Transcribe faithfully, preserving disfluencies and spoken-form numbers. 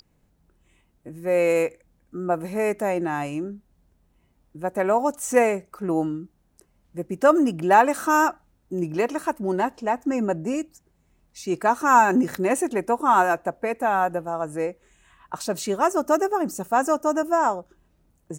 ומבהה את העיניים, ואתה לא רוצה כלום, ופתאום נגלה לך, נגלית לך תמונה תלת מימדית, שהיא ככה נכנסת לתוך הטפט הדבר הזה. עכשיו, שירה זה אותו דבר, עם שפה זה אותו דבר.